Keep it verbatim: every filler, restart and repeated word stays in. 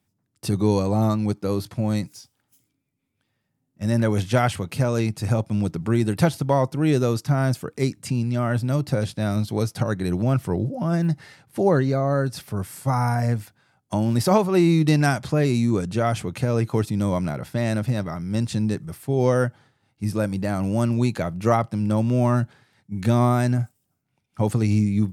to go along with those points. And then there was Joshua Kelly to help him with the breather. Touched the ball three of those times for eighteen yards. No touchdowns. Was targeted one for one. Four yards for five only. So hopefully you did not play you a Joshua Kelly. Of course, you know I'm not a fan of him. I mentioned it before. He's let me down one week. I've dropped him. No more. Gone. Hopefully he, you